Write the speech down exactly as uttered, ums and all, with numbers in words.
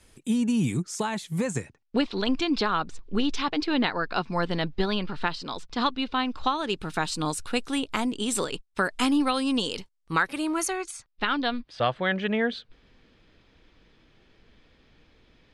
edu slash visit. With LinkedIn Jobs, we tap into a network of more than a billion professionals to help you find quality professionals quickly and easily for any role you need. Marketing wizards? Found them. Software engineers?